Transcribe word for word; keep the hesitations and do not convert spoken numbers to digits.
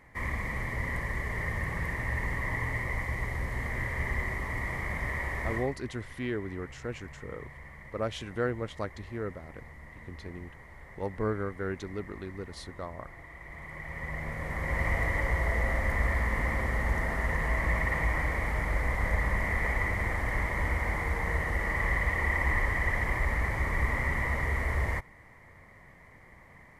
I won't interfere with your treasure trove, but I should very much like to hear about it, he continued, while Berger very deliberately lit a cigar.